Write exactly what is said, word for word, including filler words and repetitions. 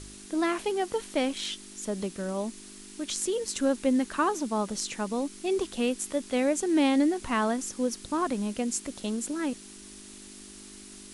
"The laughing of the fish," said the girl, "which seems to have been the cause of all this trouble, indicates that there is a man in the palace who is plotting against the king's life."